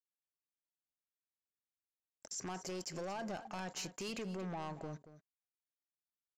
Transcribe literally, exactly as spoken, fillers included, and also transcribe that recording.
Смотреть Влада а четыре бумагу.